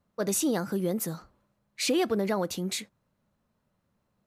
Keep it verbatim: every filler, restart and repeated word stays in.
我的信仰和原则，谁也不能让我停止。